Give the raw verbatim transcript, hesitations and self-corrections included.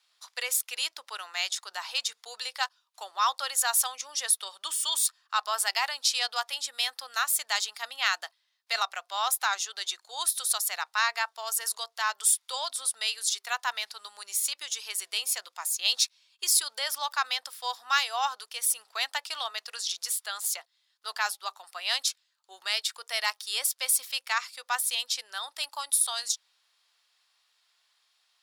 prescrito por um médico da rede pública com autorização de um gestor do SUS após a garantia do atendimento na cidade encaminhada. Pela proposta, a ajuda de custo só será paga após esgotados todos os meios de tratamento no município de residência do paciente e se o deslocamento for maior do que cinquenta quilômetros de distância. No caso do acompanhante, o médico terá que especificar que o paciente não tem condições de